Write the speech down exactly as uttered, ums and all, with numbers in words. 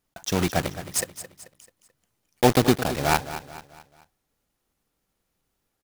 調理家電がです。オートクッカーでは、